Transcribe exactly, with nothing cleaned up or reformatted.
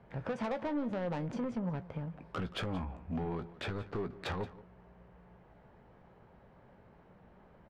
그 작업하면서 많이 친해진 것 같아요. 그렇죠. 뭐 제가 또 작업